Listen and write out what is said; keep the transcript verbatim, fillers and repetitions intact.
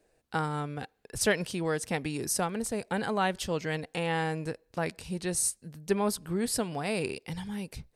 um, certain keywords can't be used. So I'm going to say unalive children, and like he just the most gruesome way. And I'm like,